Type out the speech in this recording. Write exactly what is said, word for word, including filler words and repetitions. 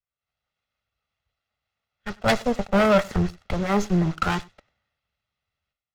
Оплата голосом с привязанной карты.